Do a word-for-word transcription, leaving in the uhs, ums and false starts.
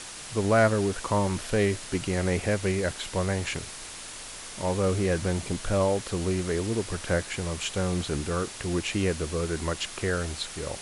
The latter, with calm faith, began a heavy explanation. Although he had been compelled to leave a little protection of stones and dirt to which he had devoted much care and skill.